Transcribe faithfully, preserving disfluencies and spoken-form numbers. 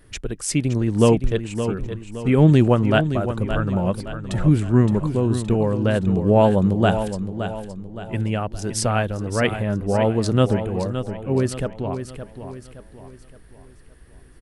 but exceedingly low-pitched fruit, the only one let by the Kapernaumov, to whose room a closed door led in the wall on the left. In the opposite side on the right-hand wall was another door, always kept locked.